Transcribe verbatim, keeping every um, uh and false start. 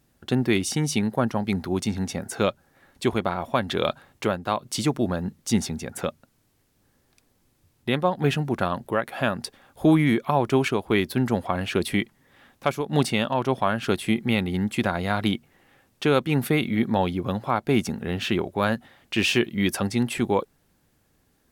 针对新型冠状病毒进行检测，就会把患者转到急救部门进行检测。联邦卫生部长 Greg Hunt 呼吁澳洲社会尊重华人社区。他说，目前澳洲华人社区面临巨大压力，这并非与某一文化背景人士有关，只是与曾经去过